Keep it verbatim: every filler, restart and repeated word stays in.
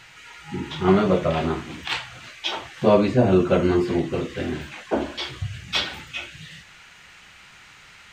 हमें बताना। तो अब इसे हल करना शुरू करते हैं।